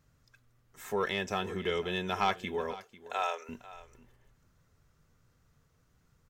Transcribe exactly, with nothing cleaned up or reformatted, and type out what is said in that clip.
for Anton Khudobin in the hockey world. Um,